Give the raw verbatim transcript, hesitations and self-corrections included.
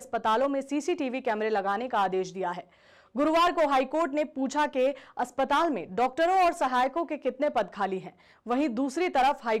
अस्पतालों में सीसीटीवी कैमरे लगाने का आदेश दिया है। गुरुवार को हाईकोर्ट ने पूछा कि अस्पताल में डॉक्टरों और सहायकों के कितने पद खाली हैं। वहीं दूसरी तरफ